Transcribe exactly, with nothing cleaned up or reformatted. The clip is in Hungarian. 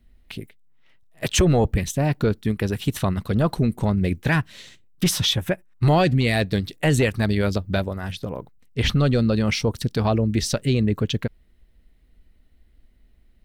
Egy csomó pénzt elköltünk, ezek itt vannak a nyakunkon, még drá, vissza se ve... Majd mi eldöntjük, ezért nem jó az a bevonás dolog. És nagyon-nagyon sok cégtől hallom vissza, én mikor csak